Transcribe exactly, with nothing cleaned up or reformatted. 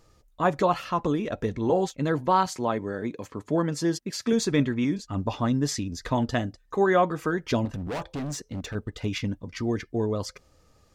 I've got happily a bit lost in their vast library of performances, exclusive interviews, and behind-the-scenes content. Choreographer Jonathan Watkins' interpretation of George Orwell's